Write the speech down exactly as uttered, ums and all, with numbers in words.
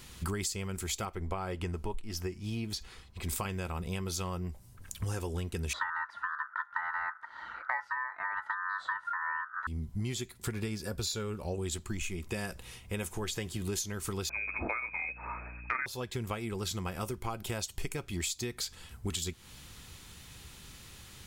Gray Salmon for stopping by. Again, the book is The Eves. You can find that on Amazon. We'll have a link in the show notes for the music for today's episode. Always appreciate that. And of course, thank you, listener, for listening. I'd also like to invite you to listen to my other podcast, Pick Up Your Sticks, which is a